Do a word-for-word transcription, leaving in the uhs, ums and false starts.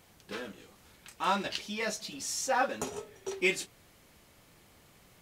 Damn you. On the P S T seven, it's